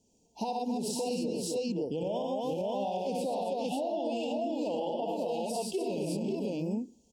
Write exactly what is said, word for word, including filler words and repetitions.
Happy to Seder, you know? You know? It's a holy meal of thanksgiving